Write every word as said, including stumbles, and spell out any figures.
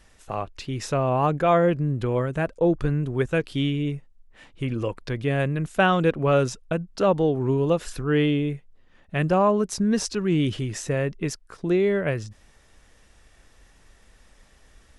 Thought he saw a garden door that opened with a key. He looked again and found it was a double rule of three. And all its mystery, he said, is clear as